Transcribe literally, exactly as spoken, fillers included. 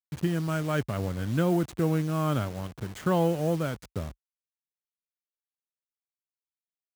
in my life. I want to know what's going on. I want control, all that stuff.